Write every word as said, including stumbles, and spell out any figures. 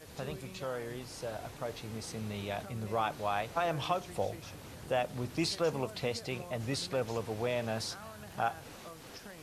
I think Victoria is uh, approaching this in the, uh, in the right way. I am hopeful that with this level of testing and this level of awareness, uh,